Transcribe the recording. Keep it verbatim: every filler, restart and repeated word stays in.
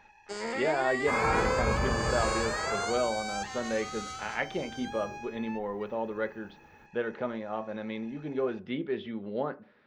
Yeah, again, it kind of spins us out here as well on a Sunday because I can't keep up anymore with all the records that are coming off. And I mean, you can go as deep as you want